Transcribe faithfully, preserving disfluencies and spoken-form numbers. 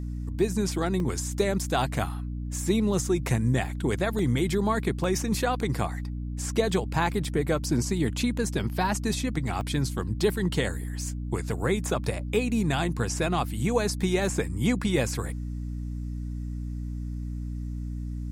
for business running with Stamps dot com. Seamlessly connect with every major marketplace and shopping cart. Schedule package pickups and see your cheapest and fastest shipping options from different carriers, with rates up to eighty-nine percent off U S P S and U P S rates.